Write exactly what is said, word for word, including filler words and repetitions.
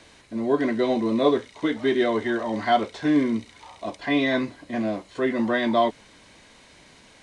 And we're going to go into another quick video here on how to tune a pan in a Freedom brand dog.